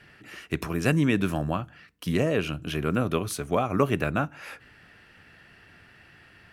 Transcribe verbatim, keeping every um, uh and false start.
Et pour les animer devant moi, qui ai-je? J'ai l'honneur de recevoir Loredana,